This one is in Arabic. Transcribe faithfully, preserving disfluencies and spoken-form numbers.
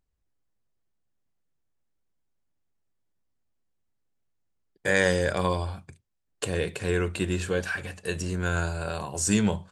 اه, آه. كاي- كايروكي دي شوية حاجات قديمة عظيمة.